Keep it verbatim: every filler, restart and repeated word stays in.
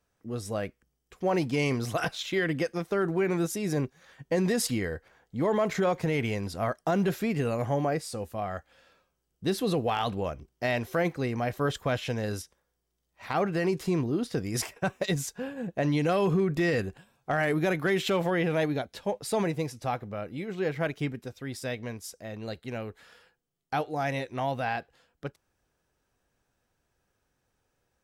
was like twenty games last year to get the third win of the season. And this year, your Montreal Canadiens are undefeated on home ice so far. This was a wild one. And frankly, my first question is, how did any team lose to these guys? And you know who did. All right, we got a great show for you tonight. We got to- so many things to talk about. Usually I try to keep it to three segments and, like, you know, outline it and all that. But